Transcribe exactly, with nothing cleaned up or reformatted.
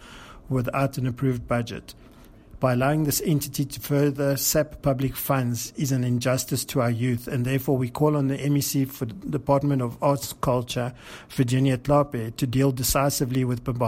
without an approved budget. By allowing this entity to further sap public funds is an injustice to our youth, and therefore we call on the M E C for the Department of Arts, Culture, Virginia Tlhape, to deal decisively with Bambatha